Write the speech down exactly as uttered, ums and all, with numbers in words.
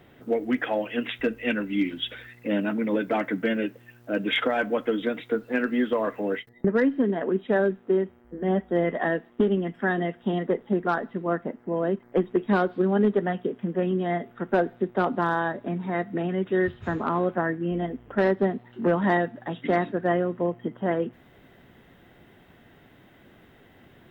what we call instant interviews. And I'm going to let Doctor Bennett uh, describe what those instant interviews are for us. The reason that we chose this method of getting in front of candidates who'd like to work at Floyd is because we wanted to make it convenient for folks to stop by and have managers from all of our units present. We'll have a staff available to take